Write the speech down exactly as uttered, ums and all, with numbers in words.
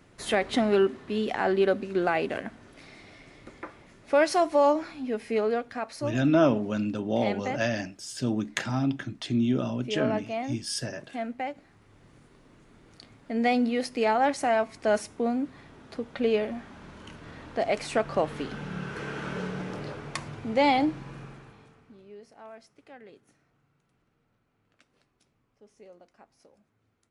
stretching will be a little bit lighter. First of all, you fill your capsule. We don't know when the war will end, so we can't continue our journey, he said. Tempeh. And then use the other side of the spoon to clear the extra coffee. Then use our sticker lids to seal the capsule.